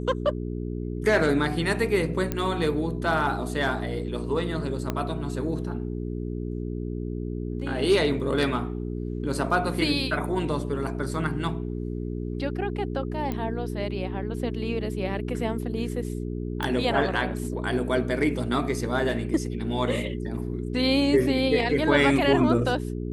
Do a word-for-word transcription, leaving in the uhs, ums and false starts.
Claro, imagínate que después no le gusta, o sea, eh, los dueños de los zapatos no se gustan. Ahí hay un problema. Los zapatos quieren Sí, estar juntos, pero las personas no. yo creo que toca dejarlos ser y dejarlos ser libres y dejar que sean felices A lo y cual, a, enamorados. a lo cual perritos, ¿no? Que se vayan y que se enamoren, que, sean ju- Sí, que, sí, que- que alguien los va a jueguen querer juntos. juntos.